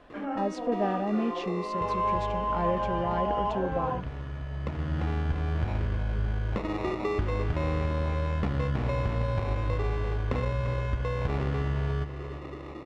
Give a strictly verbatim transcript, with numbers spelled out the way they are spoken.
As for that I may choose, said Sir Tristram, either to ride or to abide.